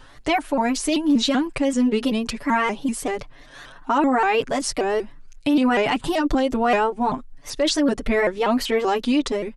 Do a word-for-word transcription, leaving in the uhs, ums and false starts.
Therefore, seeing his young cousin beginning to cry, he said, "All right, let's go. Anyway, I can't play the way I want, especially with a pair of youngsters like you two.